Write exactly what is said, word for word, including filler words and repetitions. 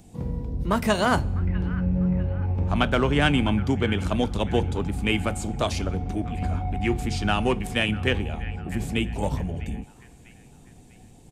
מה קרה? המדלוריאנים עמדו במלחמות רבות עוד לפני היווצרותה של הרפובליקה, בדיוק כפי שנעמוד בפני האימפריה ובפני כוח המורדים.